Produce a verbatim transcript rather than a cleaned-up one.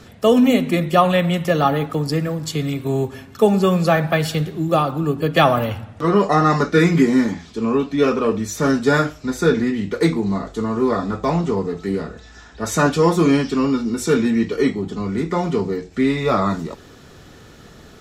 သုံးနှစ်အတွင်းပြောင်းလဲမြင့်တက်လာတဲ့ကုန်စည်နှုန်းအခြေအနေကိုကုန်စုံဆိုင်ပိုင်ရှင်တူကအခုလိုပြောပြပါရတယ်။ကျွန်တော်တို့အာဏာမသိမ်းခင်ကျွန်တော်တို့သိရတော့ဒီစံချမ်းยี่สิบสี่ပြည်တအိတ်ကိုမှကျွန်တော်တို့ကနှစ်သောင်းကျော်ပဲပေးရတယ်။ဒါစံချောဆိုရင်ကျွန်တော်တို့ยี่สิบสี่ပြည်တအိတ်ကိုကျွန်တော်လေးသောင်းကျော်ပဲပေးရရတယ်။